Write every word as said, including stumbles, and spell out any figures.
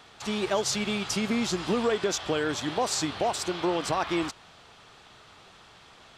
L C D T Vs and Blu-ray disc players, you must see Boston Bruins hockey.